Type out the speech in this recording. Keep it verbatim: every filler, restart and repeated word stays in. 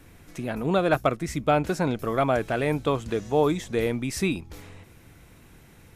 una de las participantes en el programa de talentos The Voice de N B C.